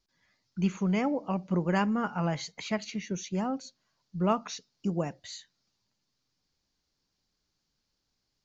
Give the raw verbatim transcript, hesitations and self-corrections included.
Difoneu el programa a les xarxes socials, blogs i webs.